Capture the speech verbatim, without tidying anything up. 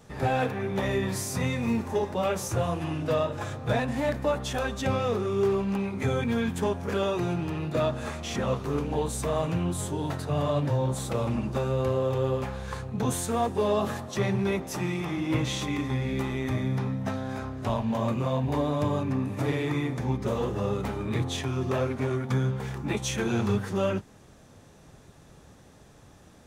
Her mevsim koparsam da ben hep açacağım gönül toprağında. Şahım olsan, sultan olsan da bu sabah cenneti yeşilim. Aman aman hey bu dağlar ne çığlar gördü, ne çığlıklar.